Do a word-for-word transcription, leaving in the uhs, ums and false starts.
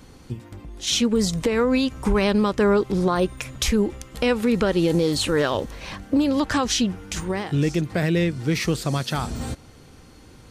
She was very grandmother-like to everybody in Israel. I mean, look how she dressed. लेकिन पहले विश्व समाचार।